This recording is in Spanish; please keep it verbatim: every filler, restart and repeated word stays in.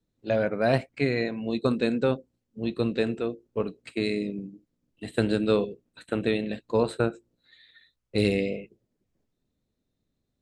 La verdad es que muy contento, muy contento porque me están yendo bastante bien las cosas. Eh,